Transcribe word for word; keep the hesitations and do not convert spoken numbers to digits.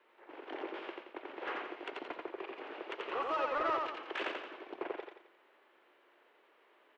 Бросай, гранат!